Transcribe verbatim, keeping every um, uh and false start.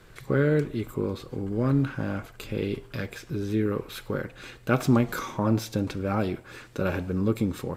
squared equals one half k x zero squared. That's my constant value that I had been looking for.